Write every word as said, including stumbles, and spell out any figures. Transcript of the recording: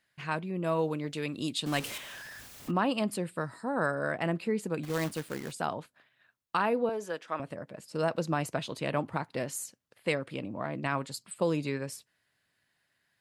How do you know when you're doing each? And like my answer for her, and I'm curious about your answer for yourself. I was a trauma therapist, so that was my specialty. I don't practice therapy anymore. I now just fully do this